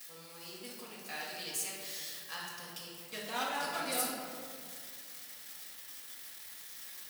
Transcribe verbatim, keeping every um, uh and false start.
muy desconectada de la iglesia hasta que yo estaba hablando con Dios.